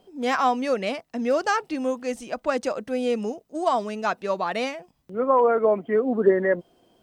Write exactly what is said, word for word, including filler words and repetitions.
မြန်အောင်မြို့နယ်အမျိုးသားဒီမိုကရေစီအဖွဲ့ချုပ်အတွင်းရေးမှူးဦးအောင်ဝင်းကပြောပါတယ်။ရွေးကောက်ပွဲကော်မရှင်ဥပဒေနဲ့